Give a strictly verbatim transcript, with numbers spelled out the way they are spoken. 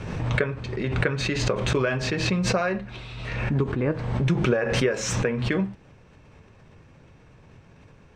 It consists of two lenses inside. Doublet. Doublet, yes, thank you.